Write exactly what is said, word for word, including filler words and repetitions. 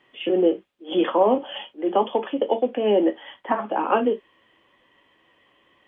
jeunes Iran, les entreprises européennes tardent à investir